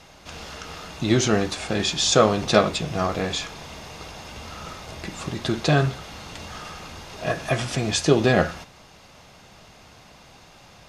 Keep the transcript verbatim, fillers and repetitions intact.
The user interface is so intelligent nowadays. forty-two ten, and everything is still there.